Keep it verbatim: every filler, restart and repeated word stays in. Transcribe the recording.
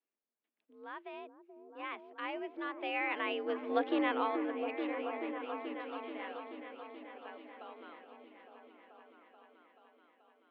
Love it. Yes, I was not there, and I was looking at all of the pictures and thinking about FOMO.